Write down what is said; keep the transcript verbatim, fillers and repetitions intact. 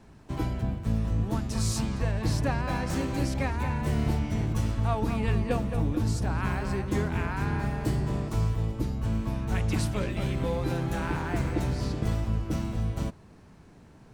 Want to see the stars in the sky. I wait alone for the stars in your eyes. I disbelieve all the night.